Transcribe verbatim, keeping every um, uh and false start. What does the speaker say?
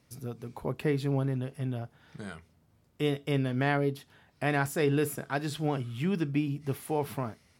the, the Caucasian one in the in the yeah. in, in the marriage. And I say, listen, I just want you to be the forefront